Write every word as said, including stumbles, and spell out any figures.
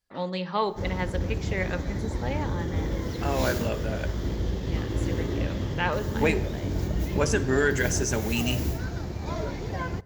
Only Hope, and it has a picture of Princess Leia on it. Oh, I love that. Yeah, it's super cute. That was my Wait, highlight. wasn't Brewer dressed as a weenie?